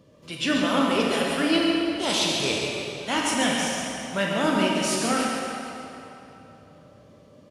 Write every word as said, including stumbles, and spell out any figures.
Did your mom make that for you? Yeah, she did. That's nice. My mom made this scarf